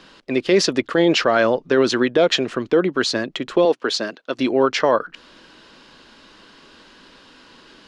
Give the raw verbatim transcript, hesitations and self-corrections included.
In the case of the Crane trial, there was a reduction from thirty percent to twelve percent of the ore charge.